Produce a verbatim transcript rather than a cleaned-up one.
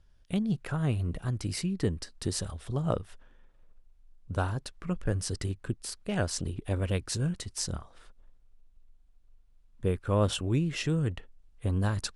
any kind antecedent to self-love, that propensity could scarcely ever exert itself. Because we should, in that